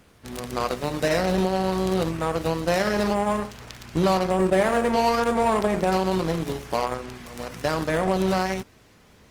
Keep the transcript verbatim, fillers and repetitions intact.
I'm not going there anymore, I'm not going there anymore. I'm not going there anymore, anymore, way down on the Mingle farm. I went down there one night.